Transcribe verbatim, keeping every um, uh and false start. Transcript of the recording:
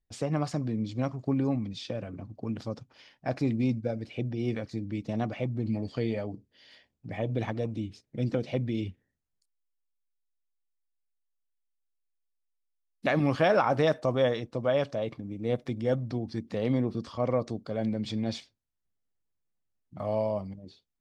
بس احنا مثلا بن- مش بناكل كل يوم من الشارع، بناكل كل فتره. اكل البيت بقى، بتحب ايه في اكل البيت؟ يعني انا بحب الملوخيه قوي، بحب الحاجات دي. انت بتحب ايه؟ لا، الملوخيه العاديه الطبيعي الطبيعيه بتاعتنا دي، اللي هي بتتجاب وبتتعمل وبتتخرط والكلام ده، مش الناشفه. اه ماشي.